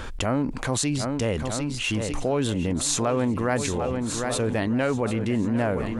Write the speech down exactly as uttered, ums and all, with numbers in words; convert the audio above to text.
Don't, cause he's dead. She poisoned him slow and gradual, so that nobody didn't know.